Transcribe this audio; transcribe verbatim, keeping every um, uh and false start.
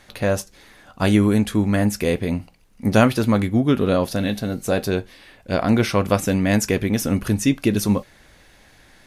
Podcast, Are you into Manscaping? Und da habe ich das mal gegoogelt oder auf seiner Internetseite äh, angeschaut, was denn Manscaping ist. Und im Prinzip geht es um